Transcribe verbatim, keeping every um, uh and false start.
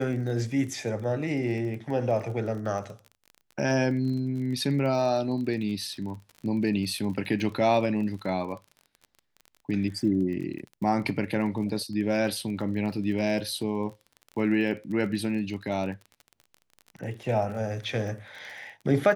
in Svizzera, ma lì com'è andata quell'annata? Eh, mi sembra non benissimo, non benissimo perché giocava e non giocava. Quindi sì, ma anche perché era un contesto diverso, un campionato diverso, poi lui, è- lui ha bisogno di giocare. È chiaro, eh, cioè, ma infatti